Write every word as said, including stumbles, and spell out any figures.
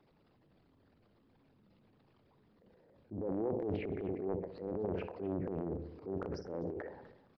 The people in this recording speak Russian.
Да вот еще пять лет, всего лишь кто не ходил, только всадник.